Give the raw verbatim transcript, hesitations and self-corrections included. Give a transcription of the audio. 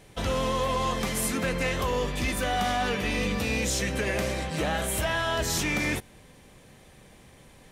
全て置き去りにして優しい